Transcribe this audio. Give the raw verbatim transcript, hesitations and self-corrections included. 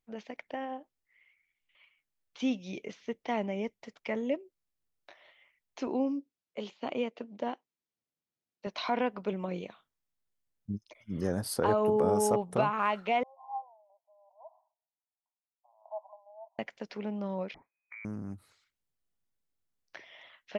ده ساكتة. تيجي الست عنايات تتكلم، تقوم الساقية تبدأ تتحرك بالمية، يعني الساقية بتبقى او ثابتة. بعجلة ساكتة طول النهار. مم.